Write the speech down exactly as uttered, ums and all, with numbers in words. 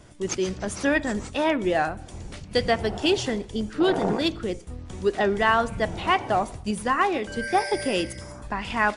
within a certain area, the defecation, including liquid, would arouse the petals' desire to defecate by help